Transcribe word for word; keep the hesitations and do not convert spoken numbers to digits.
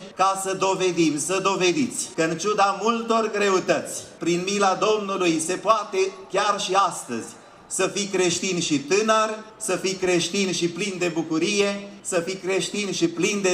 ca să dovedim, să dovediți că în ciuda multor greutăți, prin mila Domnului se poate chiar și astăzi să fii creștin și tânăr, să fii creștin și plin de bucurie, să fii creștin și plin de